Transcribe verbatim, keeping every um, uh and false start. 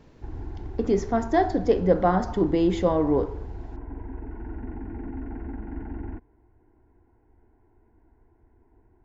it is faster to take the bus to Bayshore Road.